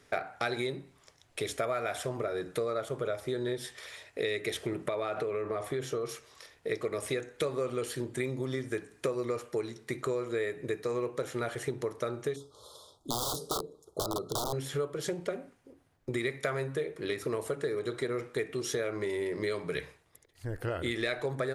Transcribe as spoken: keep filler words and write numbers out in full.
alguien que estaba a la sombra de todas las operaciones, eh, que exculpaba a todos los mafiosos, eh, conocía todos los intríngulis de todos los políticos, de, de todos los personajes importantes, y esto, cuando Trump se lo presentan, directamente le hizo una oferta y digo, yo quiero que tú seas mi, mi hombre. Claro. Y le ha acompañado